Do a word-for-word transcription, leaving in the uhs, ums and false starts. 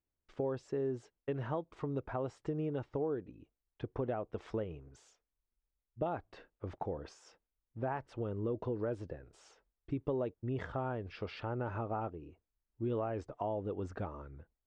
forces, and help from the Palestinian Authority to put out the flames. But, of course, that's when local residents, people like Micha and Shoshana Harari, realized all that was gone.